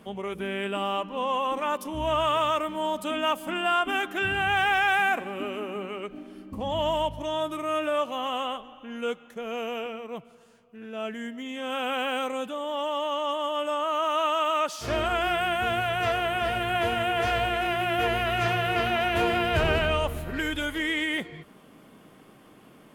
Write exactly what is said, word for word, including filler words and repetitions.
Ombre des laboratoires monte la flamme claire, comprendre l'aura le cœur, la lumière dans la chair, flux de vie.